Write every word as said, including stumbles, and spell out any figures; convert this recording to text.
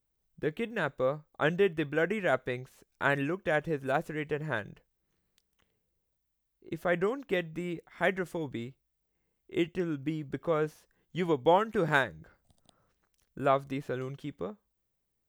The kidnapper undid the bloody wrappings and looked at his lacerated hand. "If I don't get the hydrophoby, it'll be because you were born to hang," laughed the saloon keeper.